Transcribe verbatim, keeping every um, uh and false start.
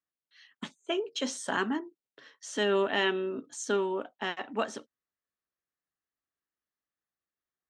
I think just salmon. So, um, so uh, what's